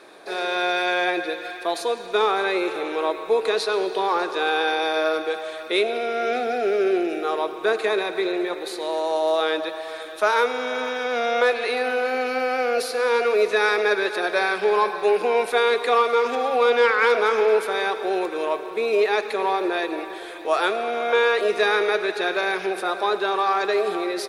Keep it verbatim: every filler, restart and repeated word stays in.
فصب عليهم ربك سوط عذاب إن ربك لبالمرصاد فأما الإنسان إذا ما ابتلاه ربه فأكرمه ونعمه فيقول ربي أكرمن وأما إذا ما ابتلاه فقدر عليه رزقه